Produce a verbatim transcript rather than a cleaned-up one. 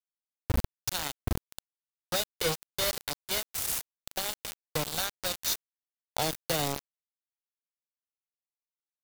of the